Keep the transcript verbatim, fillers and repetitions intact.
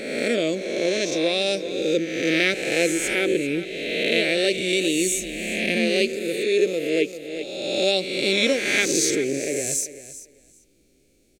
I don't know, I want to draw the, the map as it's happening. And I like minis, and I like the freedom of like, well, you don't have to stream, I guess.